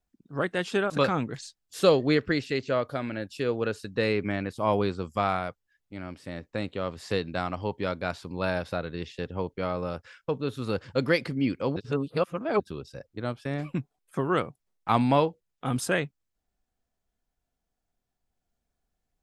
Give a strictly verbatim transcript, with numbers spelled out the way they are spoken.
Write that shit up but, to Congress. So we appreciate y'all coming and chill with us today, man. It's always a vibe. You know what I'm saying? Thank y'all for sitting down. I hope y'all got some laughs out of this shit. Hope y'all uh hope this was a, a great commute. Oh, so y'all for there to us at. You know what I'm saying? For real. I'm Mo. I'm Say.